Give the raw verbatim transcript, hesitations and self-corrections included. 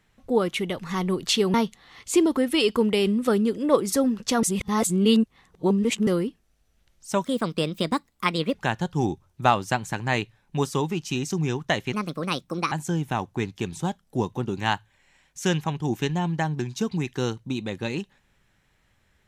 của Chuyển động Hà Nội chiều nay. Xin mời quý vị cùng đến với những nội dung trong Zihaznin ôm nước tới. Sau khi phòng tuyến phía Bắc Adirip thất thủ vào rạng sáng nay, một số vị trí xung yếu tại phía nam thành phố này cũng đã rơi vào quyền kiểm soát của quân đội Nga. Sườn phòng thủ phía nam đang đứng trước nguy cơ bị bẻ gãy.